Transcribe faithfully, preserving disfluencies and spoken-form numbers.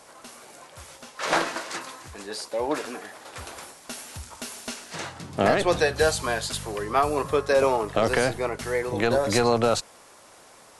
And just throw it in there. All That's right. what that dust mask is for. You might want to put that on because okay. this is going to create a little get, dust. Get a little dust.